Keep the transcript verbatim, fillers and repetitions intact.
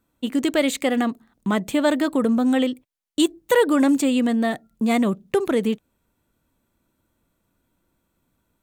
നികുതി പരിഷ്കരണം മധ്യവർഗ കുടുംബങ്ങളിൽ ഇത്ര ഗുണം ചെയ്യുമെന്ന് ഞാൻ ഒട്ടും പ്രതീ